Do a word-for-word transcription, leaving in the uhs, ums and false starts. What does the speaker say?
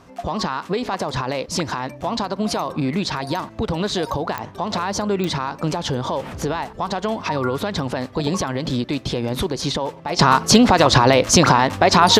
黄茶违法较茶类，性寒。黄茶的功效与绿茶一样，不同的是口感，黄茶相对绿茶更加醇厚。此外，黄茶中含有鞣酸成分，会影响人体对铁元素的吸收。白茶轻发酵茶类，性寒。白茶适